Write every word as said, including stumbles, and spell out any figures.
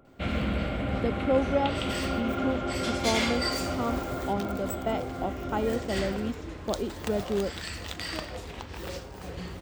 The programme's improved performance comes on the back of higher salaries for its graduates.